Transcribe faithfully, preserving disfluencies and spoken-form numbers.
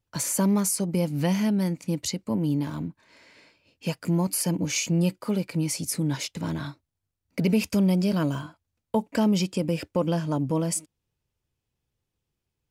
a sama sobě vehementně připomínám, jak moc jsem už několik měsíců naštvaná. Kdybych to nedělala, okamžitě bych podlehla bolesti